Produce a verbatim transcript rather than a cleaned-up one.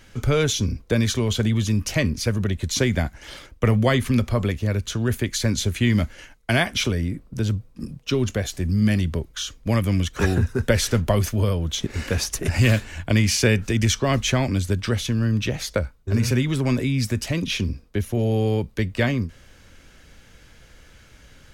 The person, Denis Law said he was intense. Everybody could see that. But away from the public, he had a terrific sense of humour. And actually, there's a George Best did many books. One of them was called Best of Both Worlds. Best. Yeah. And he said, he described Charlton as the dressing room jester. Yeah. And he said he was the one that eased the tension before big game.